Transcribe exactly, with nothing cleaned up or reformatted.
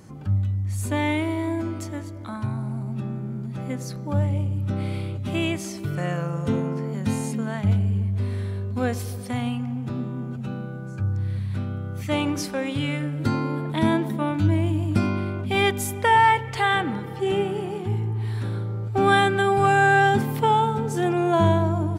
Santa's on his way. He's filled his sleigh with things, things for you and for me. It's that time of year when the world falls in love